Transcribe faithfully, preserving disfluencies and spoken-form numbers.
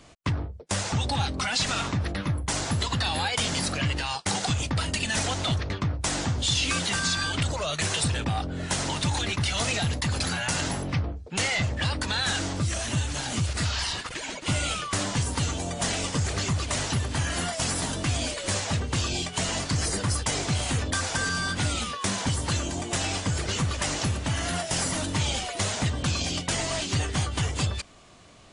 僕はクラシマン。ドクターワイリーに作られたごく一般的なロボット。強いて自分のところを挙げるとすれば、男に興味があるってことかな。ねえロックマン、やらないか。